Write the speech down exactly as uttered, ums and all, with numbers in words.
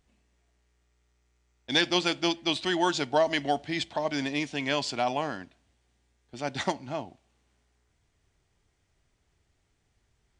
And those, those three words have brought me more peace probably than anything else that I learned, because I don't know.